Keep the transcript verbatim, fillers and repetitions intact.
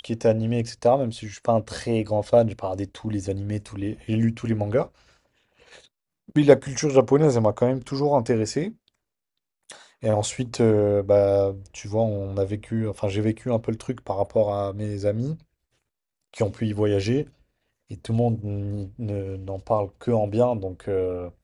qui était animé, et cetera. Même si je suis pas un très grand fan, j'ai pas regardé tous les animés, tous les... j'ai lu tous les mangas. Mais la culture japonaise, elle m'a quand même toujours intéressé. Et ensuite, euh, bah, tu vois, on a vécu, enfin, j'ai vécu un peu le truc par rapport à mes amis qui ont pu y voyager. Et tout le monde n'y- ne- n'en parle que en bien. Donc, euh,